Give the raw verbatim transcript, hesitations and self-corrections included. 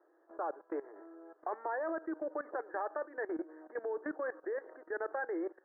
साधते हैं। अब मायावती को कोई समझाता भी नहीं कि मोदी को इस देश की जनता ने